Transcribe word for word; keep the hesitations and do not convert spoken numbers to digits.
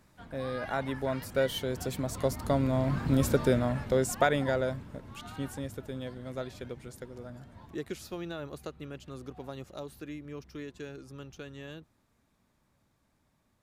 Adi Błąd też coś ma z kostką, no niestety, no to jest sparring, ale przeciwnicy niestety nie wywiązali się dobrze z tego zadania. Jak już wspominałem, ostatni mecz na zgrupowaniu w Austrii, Miłosz, czujecie zmęczenie?